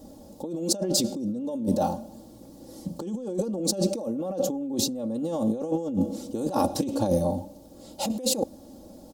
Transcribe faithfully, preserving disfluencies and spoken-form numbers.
거기 농사를 짓고 있는 겁니다. 그리고 여기가 농사 짓기 얼마나 좋은 곳이냐면요. 여러분, 여기가 아프리카예요. 햇볕이